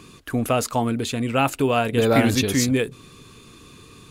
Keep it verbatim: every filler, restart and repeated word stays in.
تو اون فصل کامل بشه، یعنی رفت و برگشت پیروزی تو این